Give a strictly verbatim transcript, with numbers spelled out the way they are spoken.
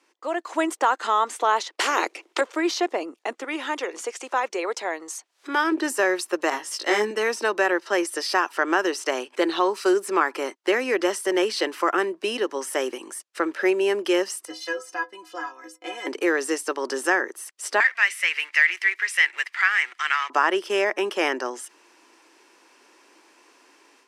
Go to quince.com slash pack for free shipping and three sixty-five day returns. Mom deserves the best, and there's no better place to shop for Mother's Day than Whole Foods Market. They're your destination for unbeatable savings, from premium gifts to show-stopping flowers and irresistible desserts. Start by saving thirty-three percent with Prime on all body care and candles.